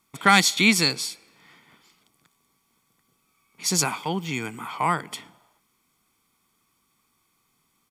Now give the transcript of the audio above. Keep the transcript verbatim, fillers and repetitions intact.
of Christ Jesus. He says, I hold you in my heart.